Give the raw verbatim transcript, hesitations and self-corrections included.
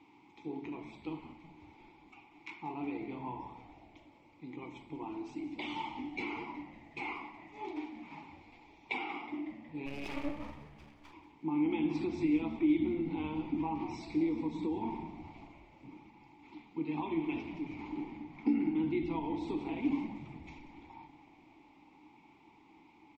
två gröfter. Alla väggar har en gröft på varje sida. Eh, mange mennesker sier at Bibelen er vanskelig å forstå, og det har de jo rett i. Men de tar også feil.